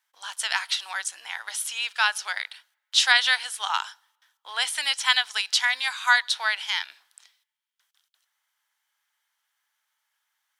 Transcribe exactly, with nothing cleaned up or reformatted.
Lots of action words in there. Receive God's word. Treasure his law. Listen attentively. Turn your heart toward him.